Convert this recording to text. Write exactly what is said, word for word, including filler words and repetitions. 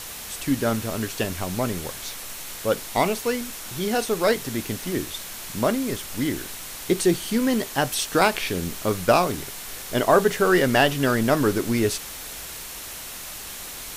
is too dumb to understand how money works. But honestly, he has a right to be confused. Money is weird. It's a human abstraction of value, an arbitrary imaginary number that we as